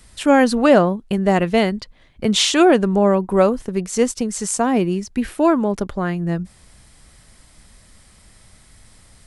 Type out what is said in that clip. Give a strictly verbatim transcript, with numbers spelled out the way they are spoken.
Trars will, in that event, ensure the moral growth of existing societies before multiplying them.